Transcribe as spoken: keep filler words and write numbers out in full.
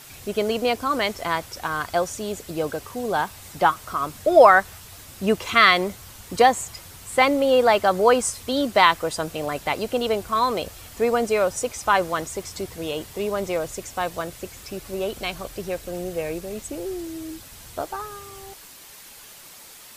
You can leave me a comment at uh, elsies yoga kula dot com, or you can just send me like a voice feedback or something like that. You can even call me, three one zero, six five one, six two three eight, three one zero, six five one, six two three eight, and I hope to hear from you very, very soon. Bye-bye.